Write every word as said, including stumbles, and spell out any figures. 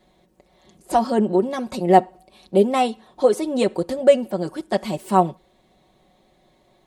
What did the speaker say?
Sau hơn bốn năm thành lập, đến nay, Hội Doanh nghiệp của Thương binh và Người khuyết tật Hải Phòng